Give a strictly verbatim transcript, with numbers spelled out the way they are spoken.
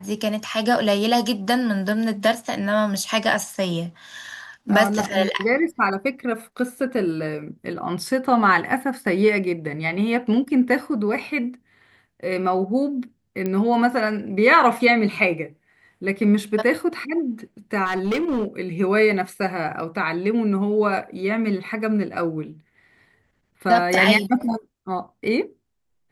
دي كانت حاجة قليلة جدا من ضمن الدرس، انما مش حاجة اساسية. بس اه لا، في المدارس على فكرة في قصة ال- الأنشطة مع الأسف سيئة جدا. يعني هي ممكن تاخد واحد آه، موهوب ان هو مثلا بيعرف يعمل حاجة، لكن مش بتاخد حد تعلمه الهواية نفسها او تعلمه ان هو يعمل الحاجة من الاول. بالظبط. فيعني أنا ايوه. مثلا اه ايه